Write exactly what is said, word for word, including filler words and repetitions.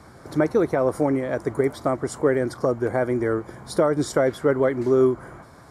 Temecula, California, at the Grape Stomper Square Dance Club, they're having their Stars and Stripes, Red, White, and Blue